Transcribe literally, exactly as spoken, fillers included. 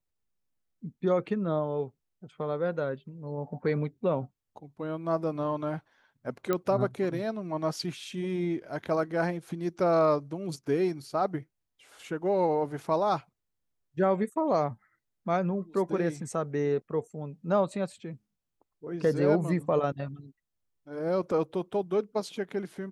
Pior que não, eu, vou te falar a verdade. Não acompanhei muito, não. Acompanhou nada não, né? É porque eu tava Não. querendo, mano, assistir aquela Guerra Infinita Doomsday, não sabe? Chegou a ouvir falar? Já ouvi falar, mas não procurei Doomsday? assim saber profundo. Não, sim assisti. Quer Pois dizer, eu é, ouvi mano. falar, né? É, eu tô, eu tô, tô doido pra assistir aquele filme